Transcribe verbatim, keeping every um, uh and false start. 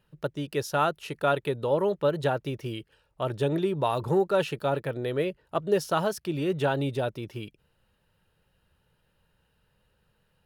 पति के साथ शिकार के दौरों पर जाती थी और जंगली बाघों का शिकार करने में अपने साहस के लिए जानी जाती थी।